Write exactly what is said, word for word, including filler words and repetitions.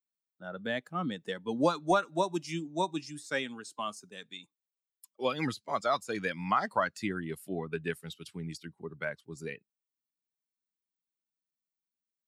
Not a bad comment there. But what what what would you what would you say in response to that, B? Well, in response, I would say that my criteria for the difference between these three quarterbacks was that